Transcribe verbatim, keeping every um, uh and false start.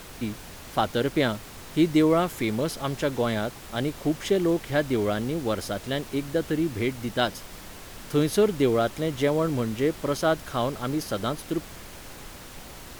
फातर्प्यां, हीं देवळां फेमस आमच्या गोंयांत आनी खुबशे लोक ह्या देवळांनी वर्सांतल्यान एकदां तरी भेट दिताच. थंयसर देवळांतलें जेवण म्हणजे प्रसाद खावन आमी सदांच तृप्त